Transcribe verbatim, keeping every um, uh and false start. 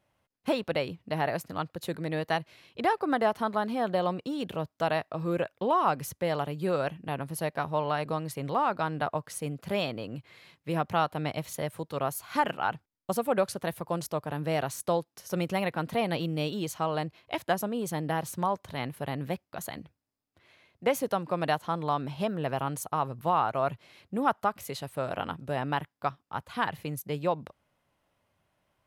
Hej på dig, det här är Östnyland på tjugo minuter. Idag kommer det att handla en hel del om idrottare och hur lagspelare gör när de försöker hålla igång sin laganda och sin träning. Vi har pratat med F C Futuras herrar. Och så får du också träffa konståkaren Vera Stolt som inte längre kan träna inne i ishallen eftersom isen där smalt för en vecka sedan. Dessutom kommer det att handla om hemleverans av varor. Nu har taxichaufförerna börjat märka att här finns det jobb.